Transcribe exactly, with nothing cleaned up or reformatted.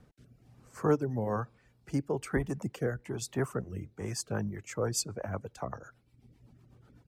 Furthermore, people treated the characters differently based on your choice of avatar.